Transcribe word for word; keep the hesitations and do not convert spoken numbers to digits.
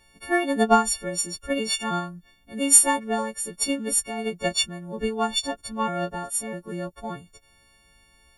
The current of the Bosphorus is pretty strong, and these sad relics of two misguided Dutchmen will be washed up tomorrow about Seraglio Point.